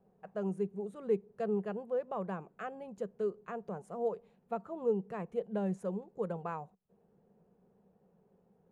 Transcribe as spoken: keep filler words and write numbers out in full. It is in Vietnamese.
Hạ tầng dịch vụ du lịch cần gắn với bảo đảm an ninh trật tự, an toàn xã hội và không ngừng cải thiện đời sống của đồng bào.